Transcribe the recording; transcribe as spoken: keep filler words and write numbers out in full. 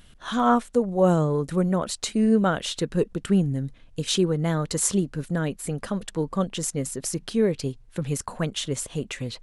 Half the world were not too much to put between them if she were now to sleep of nights in comfortable consciousness of security from his quenchless hatred.